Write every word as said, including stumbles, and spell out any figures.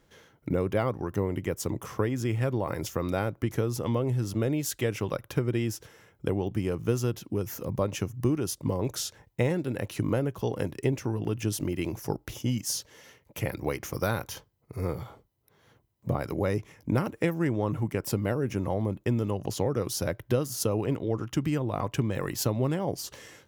No doubt we're going to get some crazy headlines from that because among his many scheduled activities, there will be a visit with a bunch of Buddhist monks and an ecumenical and interreligious meeting for peace. Can't wait for that. Ugh. By the way, not everyone who gets a marriage annulment in the Novus Ordo sect does so in order to be allowed to marry someone else.